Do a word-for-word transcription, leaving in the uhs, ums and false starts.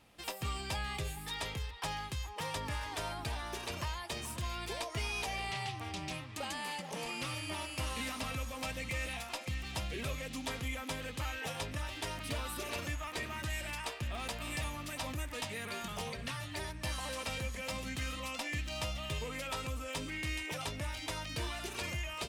Lo que tú me digas me respalda. Yo solo vivo a mi manera. Tú llámame cuando te quieras. Ahora yo quiero vivir la vida porque la no es mía. Tú me rías